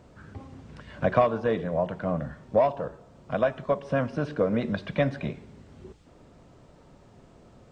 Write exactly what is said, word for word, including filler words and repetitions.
I called his agent, Walter Kohner. Walter, I'd like to go up to San Francisco and meet Mister Kinski.